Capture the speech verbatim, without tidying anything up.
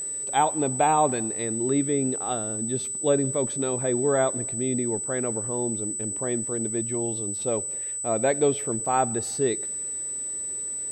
out and about and, and leaving, uh, just letting folks know, hey, we're out in the community, we're praying over homes and, and praying for individuals. And so uh, that goes from five to six.